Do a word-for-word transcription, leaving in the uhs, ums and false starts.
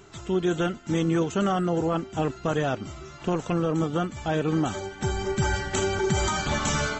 Studiyadan men Ýogşan Nurwan alyp barýaryn. Tolkunlarymyzdan aýrylma.